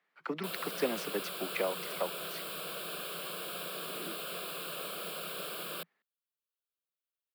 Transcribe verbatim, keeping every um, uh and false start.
Какъв друг такъв ценен съвет си получавате в работата си?